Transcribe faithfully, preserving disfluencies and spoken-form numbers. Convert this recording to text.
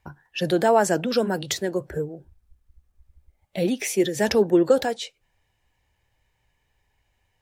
że dodała za dużo magicznego pyłu. Eliksir zaczął bulgotać